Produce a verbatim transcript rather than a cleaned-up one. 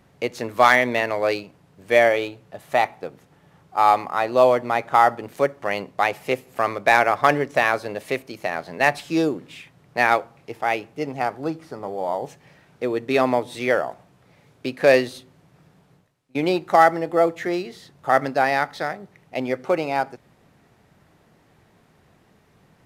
it's environmentally very effective. Um, I lowered my carbon footprint by from about one hundred thousand to fifty thousand. That's huge. Now, if I didn't have leaks in the walls, it would be almost zero, because you need carbon to grow trees, carbon dioxide, and you're putting out the